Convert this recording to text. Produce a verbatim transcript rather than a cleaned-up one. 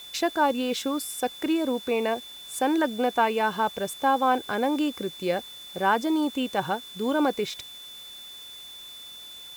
पक्षकार्येषु सक्रियरूपेण संलग्नतायाः प्रस्तावान् अनङ्गीकृत्य राजनीतितः दूरमतिष्ठ।